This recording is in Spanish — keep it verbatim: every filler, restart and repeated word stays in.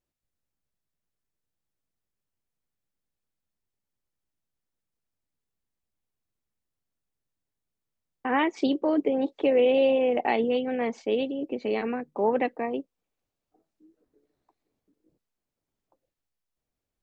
Ah, sí, pues tenéis que ver, ahí hay una serie que se llama Cobra Kai.